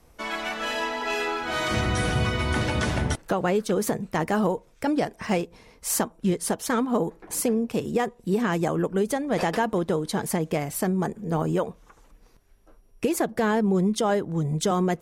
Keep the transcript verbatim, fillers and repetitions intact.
各位早晨，大家好，今日係十月十三號星期一，以下由陸女珍為大家報道詳細嘅新聞內容。幾十架滿載援助物